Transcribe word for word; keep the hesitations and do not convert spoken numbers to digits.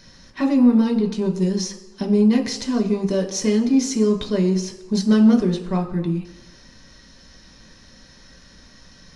Having reminded you of this, I may next tell you that Sandy Seal Place was my mother's property.